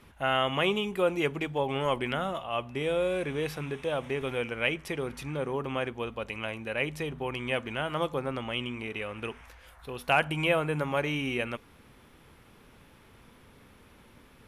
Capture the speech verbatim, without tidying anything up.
மைனிங்க்கு வந்து எப்படி போகணும் அப்படின்னா அப்படியே ரிவேஸ் வந்துட்டு அப்படியே கொஞ்சம் ரைட் சைடு ஒரு சின்ன ரோடு மாதிரி போகுது பார்த்தீங்களா, இந்த ரைட் சைடு போனீங்க அப்படின்னா நமக்கு வந்து அந்த மைனிங் ஏரியா வந்துடும். ஸோ ஸ்டார்டிங்கே வந்து இந்த மாதிரி அந்த